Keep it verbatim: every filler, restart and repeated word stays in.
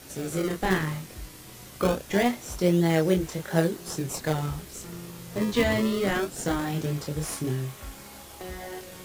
boxes in a bag, got dressed in their winter coats and scarves, and journeyed outside into the snow.